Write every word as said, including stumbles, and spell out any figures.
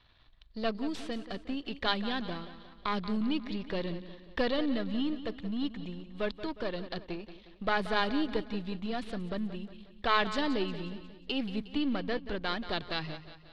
ਲਘੂ ਸਨਅਤੀ ਇਕਾਈਆਂ ਦਾ ਆਧੁਨਿਕੀਕਰਨ ਕਰਨ, ਨਵੀਨ ਤਕਨੀਕ ਦੀ ਵਰਤੋਂ ਕਰਨ ਅਤੇ ਬਾਜ਼ਾਰੀ ਗਤੀਵਿਧੀਆਂ ਸੰਬੰਧੀ ਕਾਰਜਾਂ ਲਈ ਵੀ ਇਹ ਵਿੱਤੀ ਮਦਦ ਪ੍ਰਦਾਨ ਕਰਦਾ ਹੈ।